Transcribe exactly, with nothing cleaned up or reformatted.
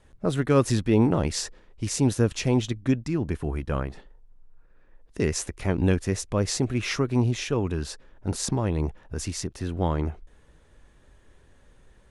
As regards his being nice, he seems to have changed a good deal before he died. This the Count noticed by simply shrugging his shoulders and smiling as he sipped his wine.